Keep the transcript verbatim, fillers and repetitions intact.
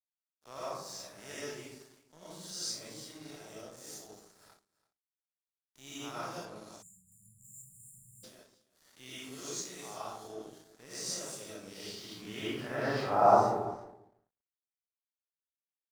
Gott sei heilig und das Männchen gehört befruchtet. Die Macher die größte Gefahr droht, besser auf ihrem mächtigen Weg keine Straße.